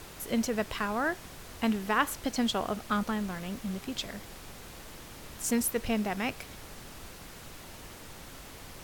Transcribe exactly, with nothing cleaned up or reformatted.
into the power and vast potential of online learning in the future. Since the pandemic,